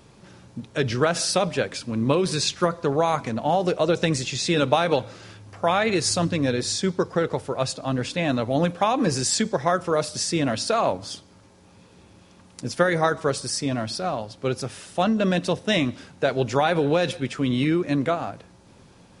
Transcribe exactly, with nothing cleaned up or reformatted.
address subjects. When Moses struck the rock and all the other things that you see in the Bible, pride is something that is super critical for us to understand. The only problem is it's super hard for us to see in ourselves. It's very hard for us to see in ourselves, but it's a fundamental thing that will drive a wedge between you and God.